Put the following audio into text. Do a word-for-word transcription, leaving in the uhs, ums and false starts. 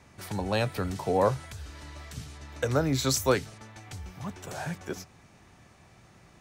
from a Lantern Corps. And then he's just like, what the heck? This